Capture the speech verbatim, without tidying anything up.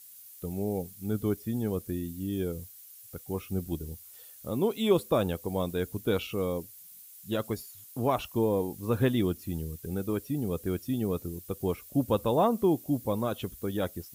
Тому недооцінювати її також не будемо. Ну і остання команда, яку теж якось важко взагалі оцінювати. Недооцінювати, оцінювати. Також купа таланту, купа начебто якісних